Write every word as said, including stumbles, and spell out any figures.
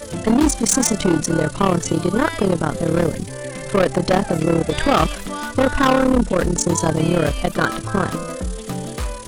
and these vicissitudes in their policy did not bring about their ruin, for at the death of Louis the Twelfth, their power and importance in southern Europe had not declined.